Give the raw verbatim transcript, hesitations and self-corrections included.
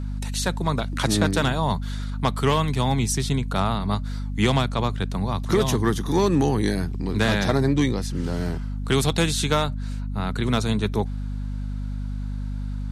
택시 잡고 막 같이 음. 갔잖아요. 막 그런 경험이 있으시니까 막 위험할까봐 그랬던 것 같고요. 그렇죠, 그렇죠. 그건 뭐 예, 뭐 네. 잘한 행동인 것 같습니다. 예. 그리고 서태지 씨가 아 그리고 나서 이제 또